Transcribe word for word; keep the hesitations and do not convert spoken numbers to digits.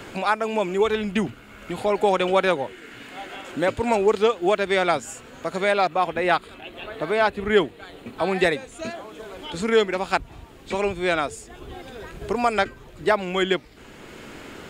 mu ànd ak moom ñu woote leen diw ñu xool kooku dem wootee ko mais pour moom warut a woote violence parce que violence baaxul day yàq te violence ci réew amul njariñ te su réew mi dafa xat soxla mu fi violence pour man nag jàmm mooy lépp